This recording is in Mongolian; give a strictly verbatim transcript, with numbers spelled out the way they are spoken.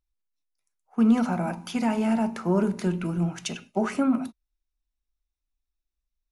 Хүний гороор тэр аяараа төөрөгдлөөр дүүрэн учир бүх юм